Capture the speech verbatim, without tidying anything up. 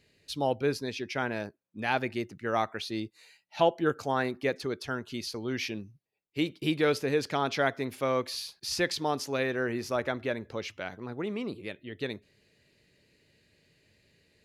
small business, you're trying to navigate the bureaucracy, help your client get to a turnkey solution. He he goes to his contracting folks. Six months later, he's like, I'm getting pushback. I'm like, what do you mean you get, you're getting